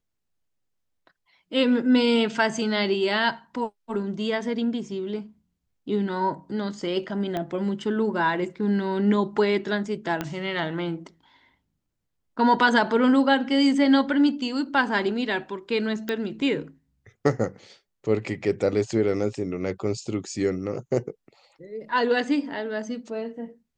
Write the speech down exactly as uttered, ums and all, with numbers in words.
Eh, me fascinaría po- por, un día ser invisible y uno, no sé, caminar por muchos lugares que uno no puede transitar generalmente. Como pasar por un lugar que dice no permitido y pasar y mirar por qué no es permitido. Porque qué tal estuvieran haciendo una construcción, ¿no? Eh, algo así, algo así puede ser.